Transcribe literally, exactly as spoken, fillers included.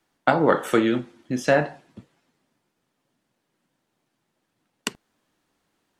"I'll work for you," he said.